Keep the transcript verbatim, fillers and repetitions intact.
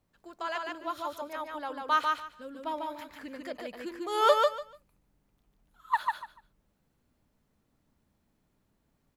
กูตอนแรกนึกว่าเขาจะไม่เอากูแล้วรู้ปะแล้วรู้ปะว่าวันคืนนั้นเกิดอะไรขึ้นมึง